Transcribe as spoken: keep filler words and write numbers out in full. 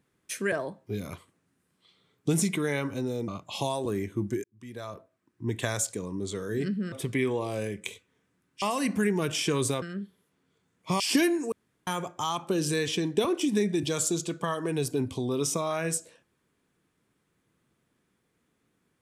Trill. Yeah. Lindsey Graham and then uh, Holly, who be- beat out McCaskill in Missouri, mm-hmm. to be like, Holly pretty much shows up. Mm-hmm. Shouldn't we have opposition? Don't you think the Justice Department has been politicized?